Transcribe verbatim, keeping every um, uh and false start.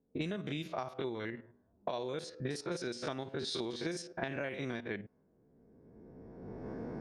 In a brief afterword, Powers discusses some of his sources and writing method.